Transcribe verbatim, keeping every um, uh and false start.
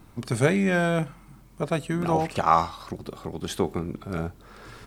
Op tv, uh, wat had je u nou, al? Ja, grote, grote stokken. Uh,